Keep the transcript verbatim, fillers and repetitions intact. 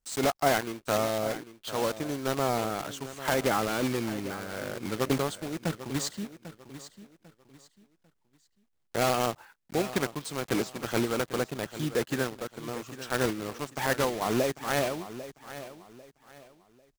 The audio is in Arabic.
بس لا يعني انت شوقتني ان انا اشوف حاجه على الاقل. ال- الراجل ده اسمه ايه، تاركوفسكي. اه آه. ممكن اكون سمعت الاسم ده، خلي بالك، ولكن اكيد اكيد انا متاكد ان انا ما شفتش حاجه، لان لو شفت حاجه وعلقت معايا قوي